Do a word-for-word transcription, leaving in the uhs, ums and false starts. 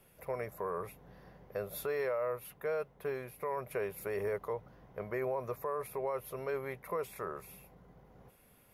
twenty-first and see our Scud two Storm Chase vehicle and be one of the first to watch the movie Twisters.